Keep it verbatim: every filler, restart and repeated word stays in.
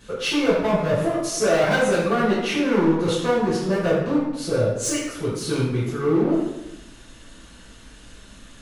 But Chia Pompefoots uh, has a granite shoe, the strongest leather boots, uh, six would soon be through.